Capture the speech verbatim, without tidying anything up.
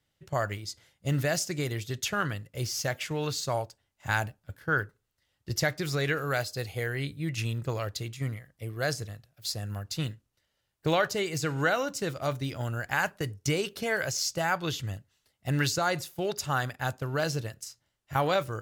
parties, investigators determined a sexual assault had occurred. Detectives later arrested Harry Eugene Galarte Junior, a resident of San Martin. Galarte is a relative of the owner at the daycare establishment and resides full-time at the residence. However,